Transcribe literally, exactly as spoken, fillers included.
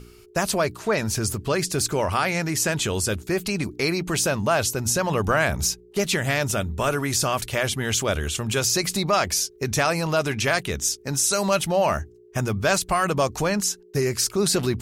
That's why Quince is the place to score high-end essentials at fifty to eighty percent less than similar brands. Get your hands on buttery soft cashmere sweaters from just sixty bucks, Italian leather jackets, and so much more. And the best part about Quince, they exclusively